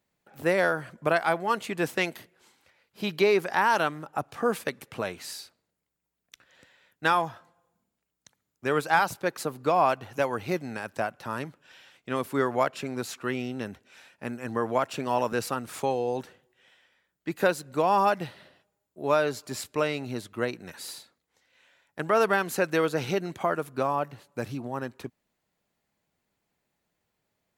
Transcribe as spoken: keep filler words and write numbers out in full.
there, but I, I want you to think he gave Adam a perfect place. Now, there was aspects of God that were hidden at that time. You know, if we were watching the screen and, and, and we're watching all of this unfold, because God was displaying his greatness. And Brother Branham said there was a hidden part of God that he wanted to